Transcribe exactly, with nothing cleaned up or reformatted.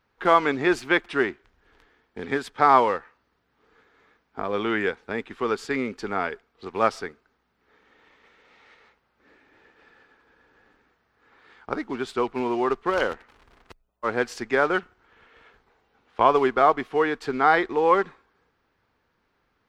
come in His victory, in His power. Hallelujah. Thank you for the singing tonight. It was a blessing. I think we'll just open with a word of prayer. Our heads together. Father, we bow before you tonight, Lord.